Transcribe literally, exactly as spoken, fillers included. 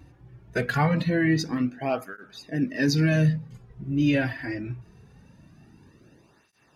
The Commentaries on Proverbs, and Ezra Nehemiah.